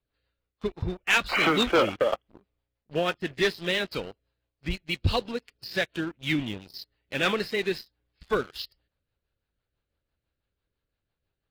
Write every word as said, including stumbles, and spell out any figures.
who, who absolutely want to dismantle the, the public sector unions. And I'm going to say this first.